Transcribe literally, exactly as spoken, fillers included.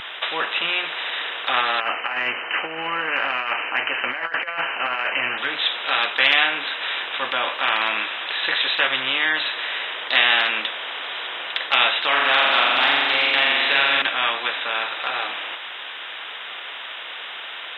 fourteen, uh, I toured, uh, I guess, America uh, in roots uh, bands for about um, six or seven years, and uh, started out in uh, ninety-eight, ninety-seven uh, with uh, uh,